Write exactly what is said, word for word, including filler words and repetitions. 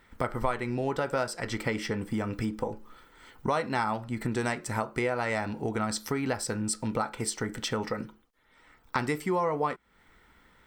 by providing more diverse education for young people. Right now, you can donate to help B L A M organise free lessons on Black history for children. And if you are a white